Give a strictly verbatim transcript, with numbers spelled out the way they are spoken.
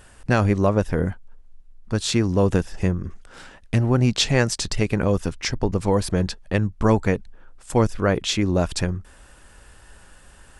Now he loveth her, but she loatheth him. And when he chanced to take an oath of triple divorcement, and broke it, forthright she left him.